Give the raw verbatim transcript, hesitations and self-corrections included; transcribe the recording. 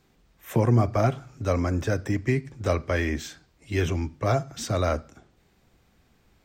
Forma part del menjar típic del país i és un pla salat.